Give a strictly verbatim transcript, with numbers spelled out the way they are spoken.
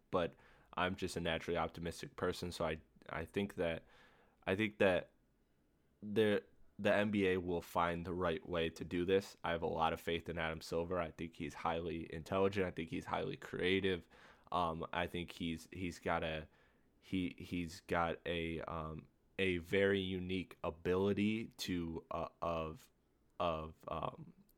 but I'm just a naturally optimistic person, so I I think that I think that there the N B A will find the right way to do this. I have a lot of faith in Adam Silver. I think he's highly intelligent. I think he's highly creative. Um, I think he's he's got a he he's got a um, a very unique ability to uh, of of um,